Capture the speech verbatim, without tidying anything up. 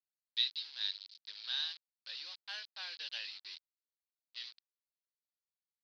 بدین معنی که من و یا هر فرد غریبه